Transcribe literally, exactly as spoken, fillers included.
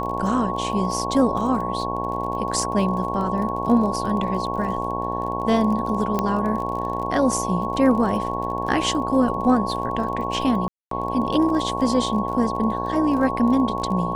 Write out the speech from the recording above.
God, she is still ours," exclaimed the father, almost under his breath. Then, a little louder, "Elsie, dear wife, I shall go at once for Doctor Channing, an English physician who has been highly recommended to me.